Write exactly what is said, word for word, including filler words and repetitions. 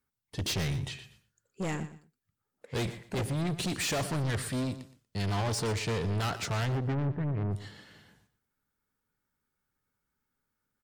to change. Yeah. Like, if you keep shuffling your feet and all this sort of shit and not trying to do anything, and